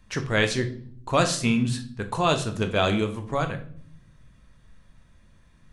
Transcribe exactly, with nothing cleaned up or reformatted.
TripAdvisor cost teams the cost of the value of a product.